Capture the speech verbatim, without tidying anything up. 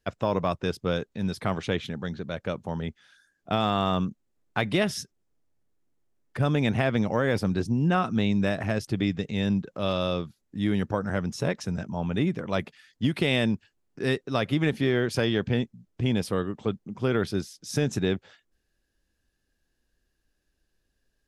I've thought about this, but in this conversation, it brings it back up for me. Um, I guess coming and having an orgasm does not mean that has to be the end of you and your partner having sex in that moment either. Like you can, it, like, even if you're, say your pe- penis or cl- clitoris is sensitive,